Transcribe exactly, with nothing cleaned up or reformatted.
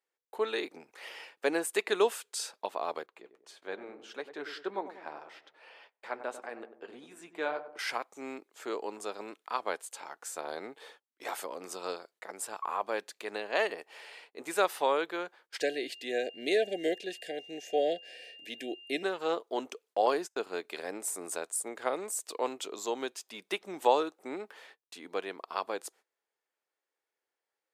Kollegen. Wenn es dicke Luft auf Arbeit gibt, wenn schlechte Stimmung herrscht, kann das ein riesiger Schatten für unseren Arbeitstag sein, ja, für unsere ganze Arbeit generell. In dieser Folge stelle ich dir mehrere Möglichkeiten vor, wie du innere und äußere Grenzen setzen kannst und somit die dicken Wolken, die über dem Arbeitsplatz